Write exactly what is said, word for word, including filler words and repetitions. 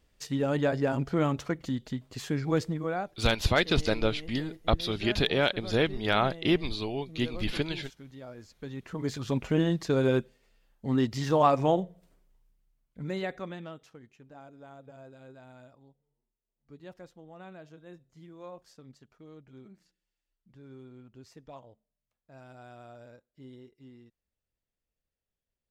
Il y a, il y a un peu un truc qui, qui, qui se joue à ce niveau-là. Sein zweites Länderspiel absolvierte er im selben Jahr ebenso gegen die finnische. C'est pas du tout mai soixante-huit, euh, on est dix ans avant, mais il y a quand même un truc. La, la, la, la, la, on peut dire qu'à ce moment-là, la jeunesse divorce un petit peu de, de, de ses parents. Euh, et, et